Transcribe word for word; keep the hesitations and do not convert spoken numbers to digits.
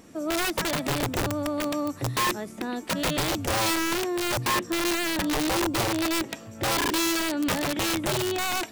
ओ सहबो असांखे ॿुधाईंदे तुंहिंजी मर्ज़ी